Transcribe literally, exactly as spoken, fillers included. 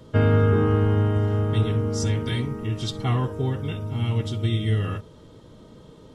And you, same thing, you're just power coordinate, uh, which would be your